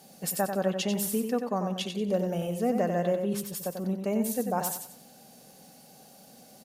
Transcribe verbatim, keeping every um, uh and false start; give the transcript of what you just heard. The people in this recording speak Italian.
È stato recensito come C D del mese dalla rivista statunitense Buzz.